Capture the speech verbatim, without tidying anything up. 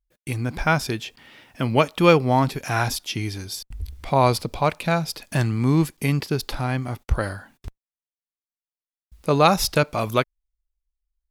in the passage, and what do I want to ask Jesus? Pause the podcast and move into this time of prayer. The last step of